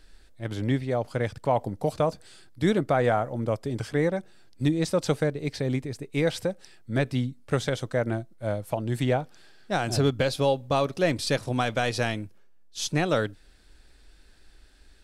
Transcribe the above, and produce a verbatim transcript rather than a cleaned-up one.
Hebben ze Nuvia opgericht. Qualcomm kocht dat. Duurde een paar jaar om dat te integreren. Nu is dat zover. De X-Elite is de eerste met die processorkernen uh, van Nuvia. Ja, en ze uh, hebben best wel bouwde claims. Zeg voor mij, wij zijn sneller